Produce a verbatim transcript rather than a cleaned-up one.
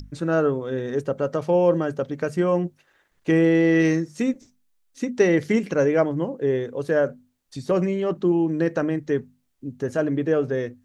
mencionar eh, esta plataforma, esta aplicación, que sí, sí te filtra, digamos, ¿no? Eh, o sea, si sos niño, tú netamente te salen videos de